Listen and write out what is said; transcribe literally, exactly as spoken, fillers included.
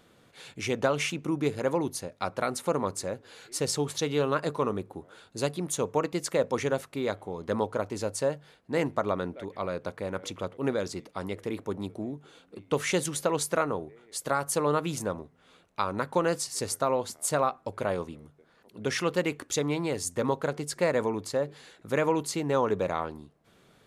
Že další průběh revoluce a transformace se soustředil na ekonomiku, zatímco politické požadavky jako demokratizace, nejen parlamentu, ale také například univerzit a některých podniků, to vše zůstalo stranou, ztrácelo na významu a nakonec se stalo zcela okrajovým. Došlo tedy k přeměně z demokratické revoluce v revoluci neoliberální.